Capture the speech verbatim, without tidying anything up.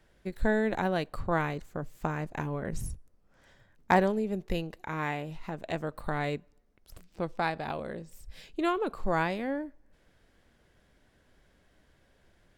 occurred, I like cried for five hours. I don't even think I have ever cried for five hours. You know, I'm a crier.